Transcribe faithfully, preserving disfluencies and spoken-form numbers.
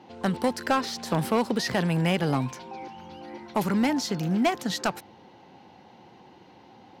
Een podcast van Vogelbescherming Nederland. Over mensen die net een stap